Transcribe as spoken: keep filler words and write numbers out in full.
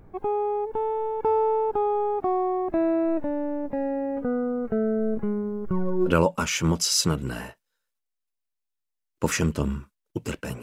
Dalo až moc snadné. Po všem tom utrpení.